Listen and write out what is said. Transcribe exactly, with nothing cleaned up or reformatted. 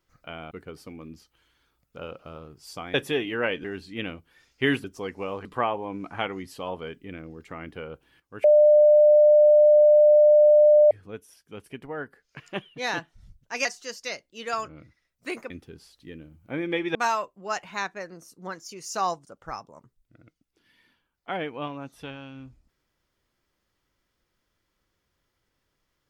uh, because someone's uh, uh, science. That's it. You're right. There's, you know, here's, it's like, well, the problem, how do we solve it? You know, we're trying to, we're let's, let's get to work. Yeah. I guess just it. You don't uh, think scientist, you know, I mean, maybe that... about what happens once you solve the problem. Right. All right. Well, that's, uh,